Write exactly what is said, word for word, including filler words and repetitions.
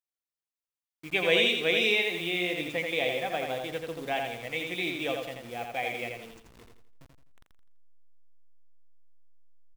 क्योंकि वही वही ये ये रिसेंटली आई है ना भाई बात, ये सब तो बुरा नहीं है, मैंने इसलिए इजी ऑप्शन दिया, आपका आइडिया नहीं।